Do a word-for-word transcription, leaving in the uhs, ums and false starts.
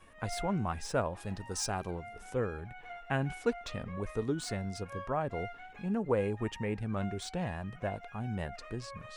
I swung myself into the saddle of the third, and flicked him with the loose ends of the bridle in a way which made him understand that I meant business.